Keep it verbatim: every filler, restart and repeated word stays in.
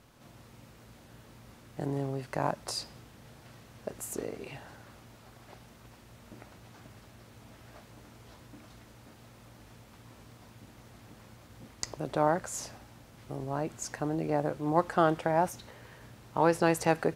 And then we've got, let's see, the darks, the lights coming together, more contrast. Always nice to have good